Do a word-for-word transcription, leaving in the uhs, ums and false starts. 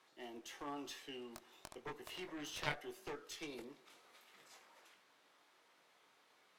and turn to the book of Hebrews chapter thirteen.